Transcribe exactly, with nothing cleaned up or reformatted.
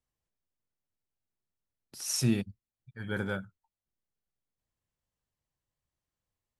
Sí, es verdad.